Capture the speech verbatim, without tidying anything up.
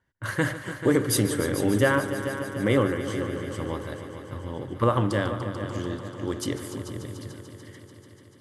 我也不清楚欸，我们家没有人有双胞胎，然后我不知道他们家有，就是我姐夫姐妹这样。